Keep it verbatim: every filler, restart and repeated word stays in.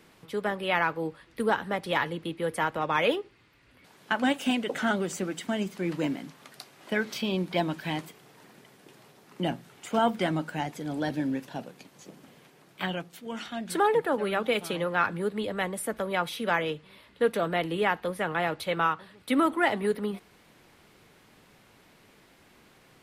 ကြိုးပမ်းခဲ့ရတာကိုသူကအမှတ်တရအလေးပေးပြောကြားသွားပါတယ်။ When I came to Congress, there were twenty-three women, thirteen Democrats, no, twelve Democrats and eleven Republicans. Out of four hundred. ကျမလွှတ်တော်ကိုရောက်တဲ့အချိန်တုန်းကအမျိုးသမီးအမတ်၂၃ယောက်ရှိပါတယ်။လွှတ်တော်အမတ်၄၃၅ယောက်ထဲမှာဒီမိုကရက်အမျိုးသမီး